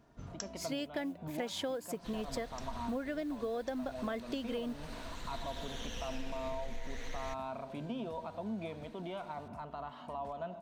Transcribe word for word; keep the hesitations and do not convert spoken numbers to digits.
ശ്രീകണ്ഠ് ഫ്രഷോ signature മുഴുവൻ ഗോതമ്പ് multigrain ataupun kita mau putar video atau game itu dia antara lawanan